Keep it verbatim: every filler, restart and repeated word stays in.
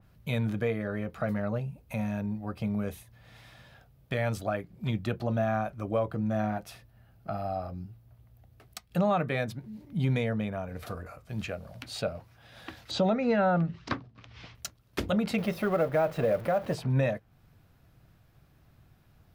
in the Bay Area primarily, and working with bands like New Diplomat, The Welcome Mat, um, and a lot of bands you may or may not have heard of in general. So, so let me um, let me take you through what I've got today. I've got this mix.